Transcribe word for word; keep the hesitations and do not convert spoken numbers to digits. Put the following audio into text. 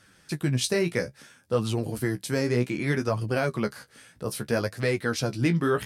te kunnen steken. Dat is ongeveer twee weken eerder dan gebruikelijk. Dat vertellen kwekers uit Limburg